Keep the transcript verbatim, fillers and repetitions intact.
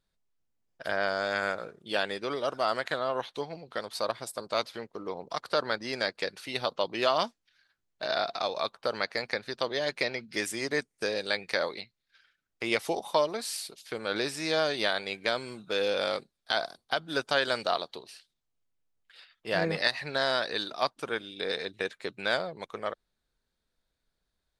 آه يعني دول الأربع أماكن أنا روحتهم، وكانوا بصراحة استمتعت فيهم كلهم. أكتر مدينة كان فيها طبيعة، آه أو أكتر مكان كان فيه طبيعة، كانت جزيرة آه، لانكاوي. هي فوق خالص في ماليزيا، يعني جنب آه، آه، قبل تايلاند على طول. ايوه. يعني احنا القطر اللي, اللي ركبناه ما كنا